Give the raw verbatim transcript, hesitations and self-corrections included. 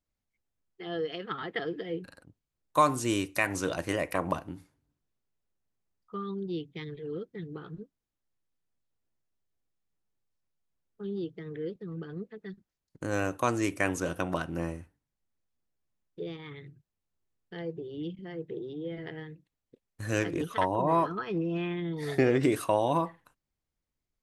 Ừ, em hỏi thử đi. Con gì càng rửa thì lại càng bẩn? Con gì càng rửa càng bẩn? Con gì càng rửa càng bẩn hả ta? Ờ, con gì càng rửa càng bẩn này. Dạ, hơi bị hơi bị ờ, Hơi hơi bị bị hack khó. não à nha. Hơi bị khó.